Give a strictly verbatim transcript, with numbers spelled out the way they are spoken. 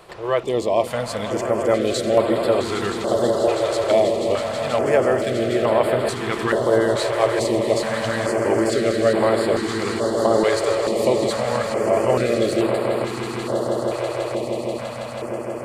Right there is offense, and it just comes down to those small details that are, I think, holding us back. But, you know, we have everything we need on offense. We have the right players. Obviously, we've got some injuries, but we still got the right mindset. We've got to find ways to focus more, uh, hone in on those